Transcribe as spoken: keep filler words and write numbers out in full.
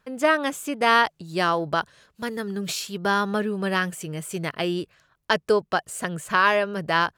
ꯍꯦꯟꯖꯥꯡ ꯑꯁꯤꯗ ꯌꯥꯎꯕ ꯃꯅꯝ ꯅꯨꯡꯁꯤꯕ ꯃꯔꯨ ꯃꯔꯥꯡꯁꯤꯡ ꯑꯁꯤꯅ ꯑꯩ ꯑꯇꯣꯞꯄ ꯁꯪꯁꯥꯔ ꯑꯃꯗ